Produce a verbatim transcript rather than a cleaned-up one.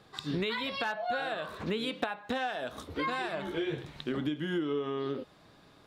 N'ayez pas peur, n'ayez pas peur, peur. Et, et au début, euh,